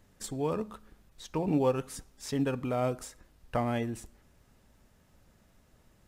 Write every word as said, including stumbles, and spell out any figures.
work, stoneworks, cinder blocks, tiles,